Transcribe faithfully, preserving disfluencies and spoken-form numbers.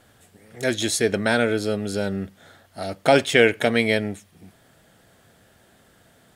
let's just say the mannerisms and uh, culture coming in